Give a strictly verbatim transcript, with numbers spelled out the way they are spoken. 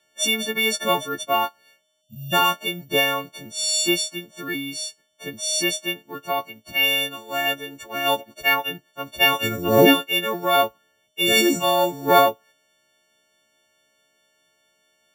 seems to be his comfort spot. Knocking down consistent threes. Consistent, we're talking ten, eleven, twelve, I'm counting, I'm counting in a row, in a row, in a row.